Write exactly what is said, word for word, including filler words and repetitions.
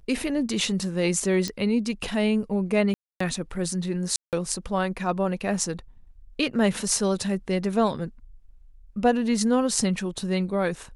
If in addition to these there is any decaying organic matter present in the soil supplying carbonic acid, it may facilitate their development, but it is not essential to their growth.